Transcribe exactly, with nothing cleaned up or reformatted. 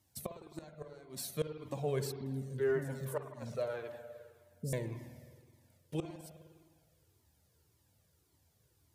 His father Zechariah was filled with the Holy Spirit and prophesied, saying, "Blessed